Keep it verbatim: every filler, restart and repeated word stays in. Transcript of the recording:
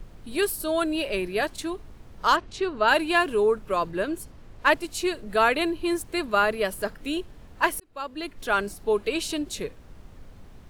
یُس سون یہِ ایریا چھُ اَتھ چھِ واریاہ روڈ پرابلمز اَتہِ چھِ گاڑٮ۪ن ہٕنٛز تہِ واریاہ سختی اَسہِ پبلک ٹرانسپوٹیشن چھِ۔